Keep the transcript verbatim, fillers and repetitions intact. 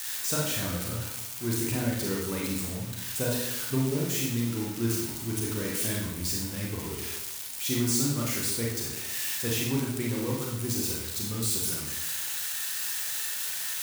Such, however, was the character of Lady Vaughan, that although she mingled little with the great families in the neighbourhood, she was so much respected that she would have been a welcome visitor to most of them.